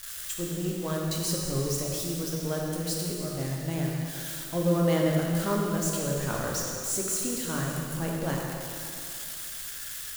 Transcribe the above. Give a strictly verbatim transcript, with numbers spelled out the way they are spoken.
would lead one to suppose that he was a bloodthirsty or bad man, although a man of uncommon muscular powers, six feet high and quite black.